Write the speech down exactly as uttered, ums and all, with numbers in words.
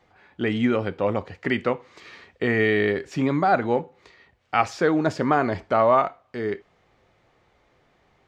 leídos de todos los que he escrito. Eh, sin embargo, hace una semana estaba... Eh,